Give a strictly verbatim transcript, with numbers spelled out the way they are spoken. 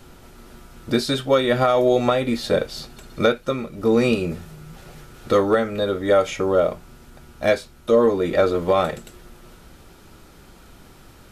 This is what Yahweh Almighty says. Let them glean the remnant of Yasharel as thoroughly as a vine.